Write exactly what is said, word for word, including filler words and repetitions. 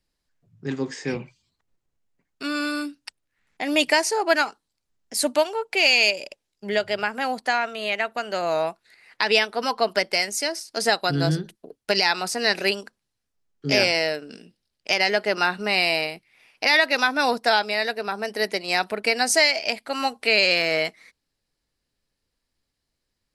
del boxeo? Mm, en mi caso, bueno, supongo que lo que más me gustaba a mí era cuando habían como competencias, o sea, cuando s- Ujú. peleábamos en el ring, Ya. em, era lo que más me, era lo que más me gustaba a mí, era lo que más me entretenía, porque no sé, es como que